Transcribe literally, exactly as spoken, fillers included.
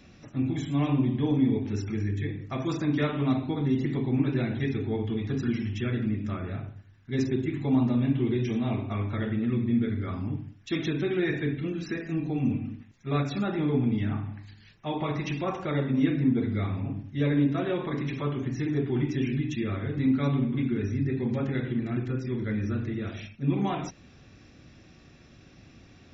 în cursul anului două mii optsprezece a fost încheiat un acord de echipă comună de anchetă cu autoritățile judiciare din Italia, respectiv Comandamentul Regional al Carabinierilor din Bergamo, cercetările efectuându-se în comun. La acțiunea din România au participat carabinieri din Bergamo, iar în Italia au participat ofițeri de poliție judiciară din cadrul Brigăzii de combatere a criminalității organizate Iași. În urma